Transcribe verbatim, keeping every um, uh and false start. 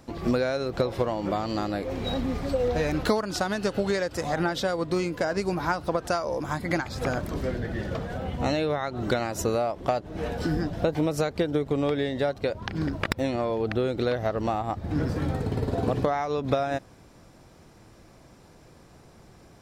magaalada Kalfaroon baan aanay een ka waran saameynta ku geelatay xirnaanshaha wadooyinka adigu maxaad qabataa oo maxaa ka ganacsataa aniga waxa ganacsadaa qaad dadka masaakiinta ku nool yihiin jaadka in wadooyinka laga xiro ma aha marka waxa loo baahan